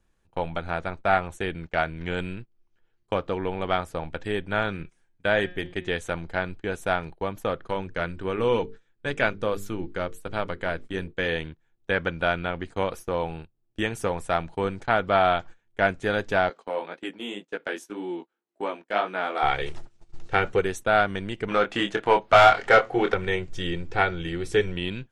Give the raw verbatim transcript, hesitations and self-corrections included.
ของปัญหาต่างๆเช่นการเงินข้อตกลงระหว่างสองประเทศนั้นได้เป็นกระแสสำคัญเพื่อสร้างความสอดคล้องกันทั่วโลกในการต่อสู้กับสภาพอากาศเปลี่ยนแปลงแต่บรรดานักวิเคราะห์ทรงเพียง สองถึงสาม คนคาดว่าการเจรจาของอาทิตย์นี้จะไปสู่ความก้าวหน้าหลายท่านโปเดสตาแม้นมีกำหนดที่จะพบปะกับคู่ตำแหน่งจีนท่านหลิวเซินหมิน